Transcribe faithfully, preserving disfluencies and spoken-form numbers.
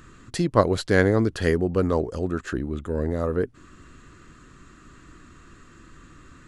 The teapot was standing on the table, but no elder tree was growing out of it.